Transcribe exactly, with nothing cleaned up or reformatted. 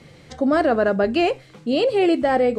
ಕುಮಾರ್ ಅವರ ಬಗ್ಗೆ ಏನ್ ಹೇಳಿದ್ದಾರೆ